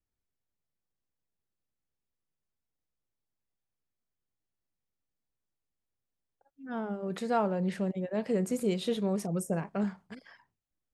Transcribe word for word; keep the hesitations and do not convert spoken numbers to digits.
啊，我知道了，你说那个，但可能具体是什么我想不起来了。